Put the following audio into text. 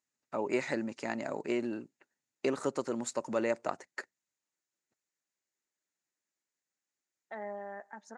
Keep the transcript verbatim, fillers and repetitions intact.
أو إيه حلمِك يعني أو إيه ال إيه الخطط المستقبلية بتاعتِك؟ آآ أنا بصرا